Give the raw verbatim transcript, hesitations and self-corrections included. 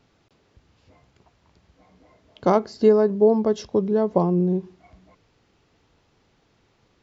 как сделать бомбочку для ванны